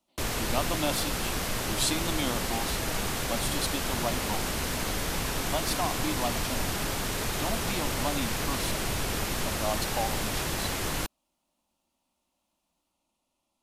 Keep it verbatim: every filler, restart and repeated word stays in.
We got the message. We've seen the miracles. Let's just get the right motive. Let's not be like Jonah. Don't be a running person of God's call and mission.